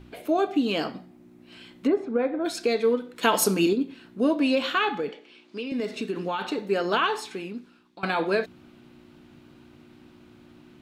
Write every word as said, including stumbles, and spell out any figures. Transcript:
At four p m This regular scheduled council meeting will be a hybrid, meaning that you can watch it via live stream on our website.